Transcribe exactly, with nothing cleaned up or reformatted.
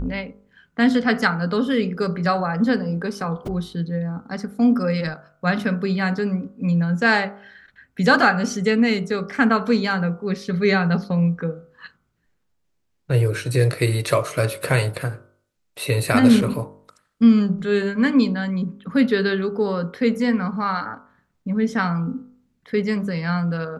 内，但是它讲的都是一个比较完整的一个小故事这样，而且风格也完全不一样，就你你能在比较短的时间内就看到不一样的故事，不一样的风格。那有时间可以找出来去看一看，闲暇的时候。嗯，对，那你呢？你会觉得如果推荐的话，你会想推荐怎样的